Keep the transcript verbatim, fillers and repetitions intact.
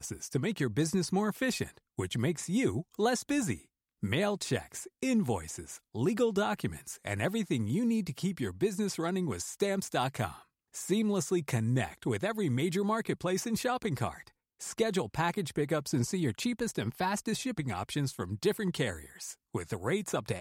to make your business more efficient, which makes you less busy. Mail checks, invoices, legal documents, and everything you need to keep your business running with Stamps dot com. Seamlessly connect with every major marketplace and shopping cart. Schedule package pickups and see your cheapest and fastest shipping options from different carriers, with rates up to